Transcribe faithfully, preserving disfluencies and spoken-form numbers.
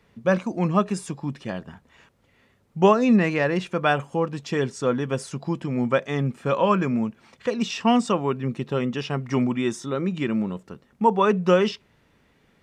بلکه اونها که سکوت کردن. با این نگرش و برخورد چهل ساله و سکوتمون و انفعالمون خیلی شانس آوردیم که تا اینجاش هم جمهوری اسلامی گیرمون افتاد. ما باید داعش